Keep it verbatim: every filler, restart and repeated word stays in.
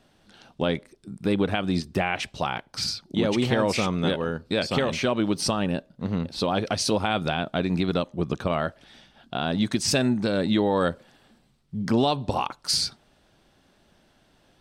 like they would have these dash plaques. Yeah, we Carol, had some that yeah, were Yeah, signed. Carol Shelby would sign it. Mm-hmm. So I, I still have that. I didn't give it up with the car. Uh, you could send uh, your glove box